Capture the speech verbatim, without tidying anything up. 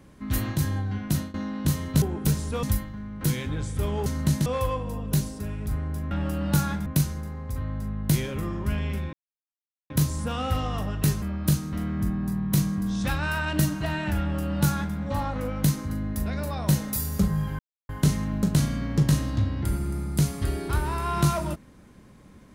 So when it's so, so the same, like it'll rain, the sun is shining down like water. Sing along. I will